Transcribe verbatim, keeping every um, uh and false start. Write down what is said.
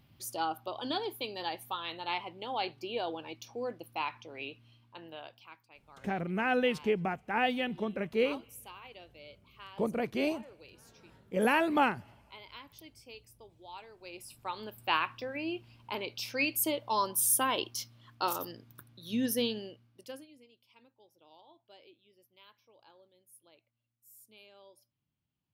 stuff. But another thing that I find that I had no idea when I toured the factory and the cacti garden. Carnales que batallan contra qué? Outside of it has ¿Contra qué? El alma. And it actually takes the water waste from the factory and it treats it on site um, using, it doesn't use any chemicals at all, but it uses natural elements like snails,